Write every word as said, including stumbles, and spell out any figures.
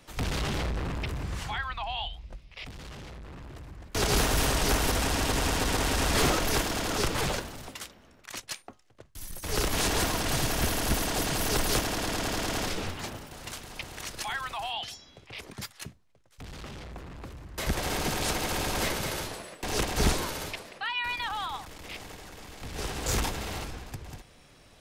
Fire in the hole! Fire in the hole!